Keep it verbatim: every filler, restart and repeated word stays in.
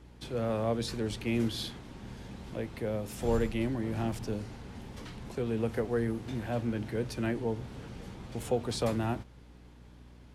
Uh, obviously, there's games like uh, Florida game where you have to clearly look at where you, you haven't been good. Tonight, we'll we'll focus on that.